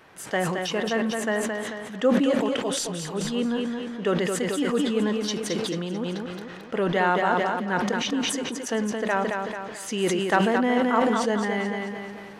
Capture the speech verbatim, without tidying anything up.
Z tého července v době od osmi hodin do deseti hodin třicet minut prodává na tržnici u centra sýry tavené a uzené,